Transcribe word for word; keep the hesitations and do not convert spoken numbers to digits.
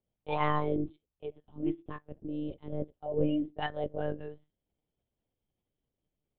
and it's always stuck with me, and it's always been like one of those